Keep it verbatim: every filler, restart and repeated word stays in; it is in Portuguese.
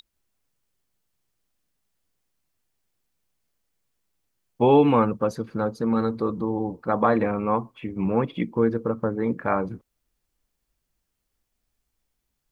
Pô, mano, passei o final de semana todo trabalhando, ó. Tive um monte de coisa pra fazer em casa.